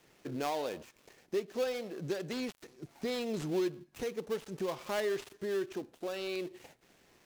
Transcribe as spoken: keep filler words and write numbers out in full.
knowledge. They claimed that these things would take a person to a higher spiritual plane